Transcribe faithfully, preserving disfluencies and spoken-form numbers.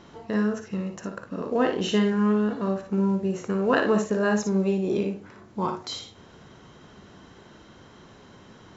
what else can we talk about what genre of movies no what was the last movie did you watch